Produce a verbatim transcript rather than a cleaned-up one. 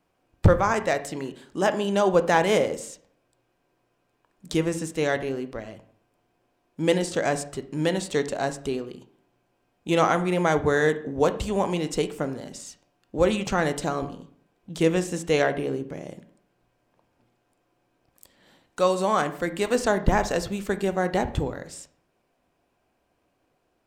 Provide that to me. Let me know what that is. Give us this day our daily bread. Minister us to minister to us daily. You know, I'm reading my word. What do you want me to take from this? What are you trying to tell me? Give us this day our daily bread. Goes on, forgive us our debts as we forgive our debtors.